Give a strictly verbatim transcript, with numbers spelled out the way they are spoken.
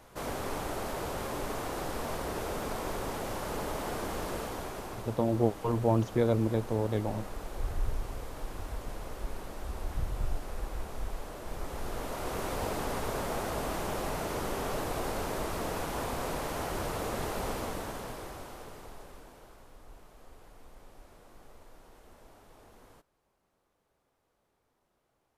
तो gold bonds भी अगर मिले तो ले लूँगा।